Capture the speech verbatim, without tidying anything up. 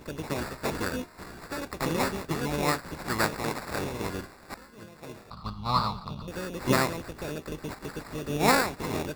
to begin to proceed. Here is more directly associated with loyalty. Now,